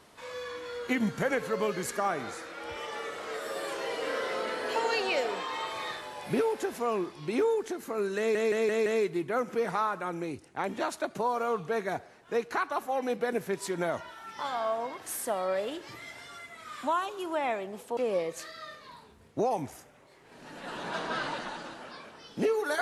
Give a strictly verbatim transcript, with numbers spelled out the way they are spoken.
Impenetrable disguise. Who are you? Beautiful, beautiful lady. Don't be hard on me. I'm just a poor old beggar. They cut off all my benefits, you know. Oh, sorry. Why are you wearing a full beard? Warmth. New